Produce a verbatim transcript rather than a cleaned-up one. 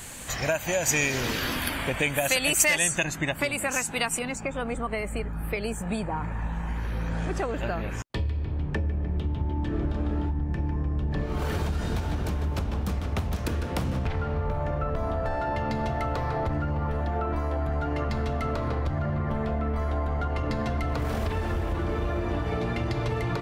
Gracias y que tengas felices, excelente respiración. Felices respiraciones, que es lo mismo que decir feliz vida. Mucho gusto. Gracias.